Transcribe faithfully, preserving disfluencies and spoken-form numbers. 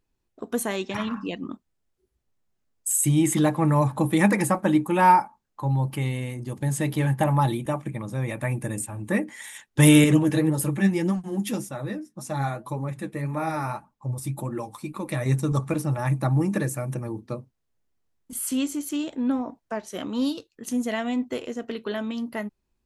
o Pesadilla en el infierno. Sí, sí la conozco. Fíjate que esa película como que yo pensé que iba a estar malita porque no se veía tan interesante, pero me terminó sorprendiendo mucho, ¿sabes? O sea, como este tema como psicológico que hay estos dos personajes está muy interesante, me gustó. Sí, sí, sí, no, parce, a mí sinceramente esa película me encantó.